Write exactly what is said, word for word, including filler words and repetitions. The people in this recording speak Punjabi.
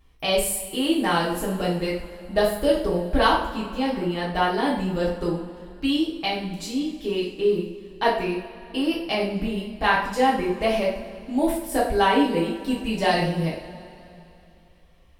ਐੱਸ ਏ ਨਾਲ ਸਬੰਧਿਤ ਦਫ਼ਤਰ ਤੋਂ ਪ੍ਰਾਪਤ ਕੀਤੀਆਂ ਗਈਆਂ ਦਾਲ਼ਾਂ ਦੀ ਵਰਤੋਂ ਪੀ ਐੱਮ ਜੀ ਕੇ ਏ ਅਤੇ ਏ ਐੱਨ ਬੀ ਪੈਕੇਜਾਂ ਦੇ ਤਹਿਤ ਮੁਫ਼ਤ ਸਪਲਾਈ ਲਈ ਕੀਤੀ ਜਾ ਰਹੀ ਹੈ।